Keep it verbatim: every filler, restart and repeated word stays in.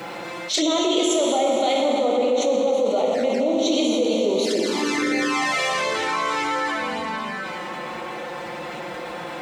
Shinati is survived by her daughter Yashodhara Phogat, with whom she is very close to.